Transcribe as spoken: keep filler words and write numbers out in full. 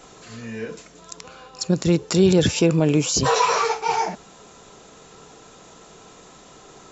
смотреть трейлер фирма люси